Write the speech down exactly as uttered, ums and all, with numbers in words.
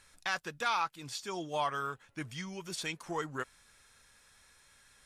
At the dock in Stillwater, the view of the Saint Croix River